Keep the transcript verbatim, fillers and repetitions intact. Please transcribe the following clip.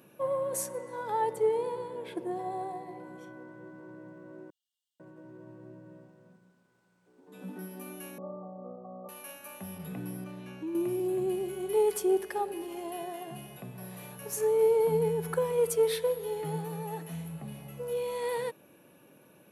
с надеждой. И летит ко мне в зыбкой тишине